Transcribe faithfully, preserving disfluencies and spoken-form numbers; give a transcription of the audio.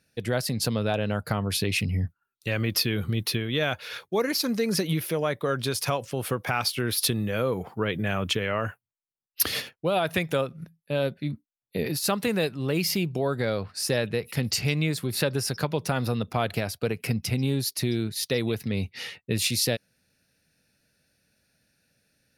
addressing some of that in our conversation here. Yeah, me too. Me too. Yeah. What are some things that you feel like are just helpful for pastors to know right now, J R? Well, I think the uh, something that Lacey Borgo said that continues, we've said this a couple of times on the podcast, but it continues to stay with me, is she said,